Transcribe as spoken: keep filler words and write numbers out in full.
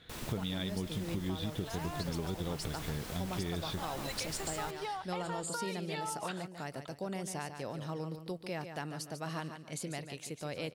Mi hai molto incuriosito, credo che me lo vedrò perché anche se... Ja me ollaan oltu siinä mielessä onnekkaita, että Koneen säätiö on halunnut tukea tämmöistä vähän esimerkiksi toi